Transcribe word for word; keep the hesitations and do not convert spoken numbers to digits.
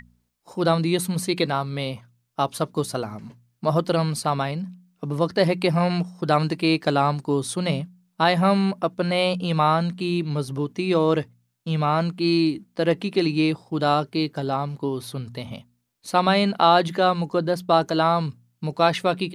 خداوند یسوع مسیح کے نام میں آپ سب کو سلام۔ محترم سامعین، اب وقت ہے کہ ہم خداوند کے کلام کو سنیں۔ آئے ہم اپنے ایمان کی مضبوطی اور ایمان کی ترقی کے لیے خدا کے کلام کو سنتے ہیں۔ سامعین، آج کا مقدس پاک کلام مکاشفہ کی